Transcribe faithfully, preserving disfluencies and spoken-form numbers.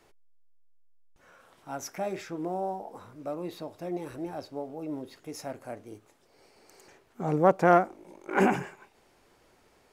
از کی شما برای ساختن همه اسباب‌های موسیقی سر کردید؟ البته